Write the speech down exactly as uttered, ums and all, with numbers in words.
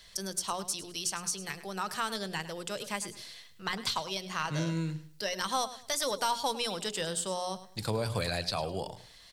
真的超级无敌伤心难过，然后看到那个男的我就一开始蛮讨厌他的、嗯、对，然后但是我到后面我就觉得说你可不可以回来找我，